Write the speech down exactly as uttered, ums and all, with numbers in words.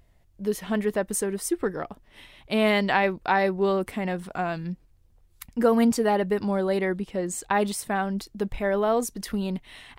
the hundredth episode of Supergirl. And I I will kind of um, go into that a bit more later, because I just found the parallels between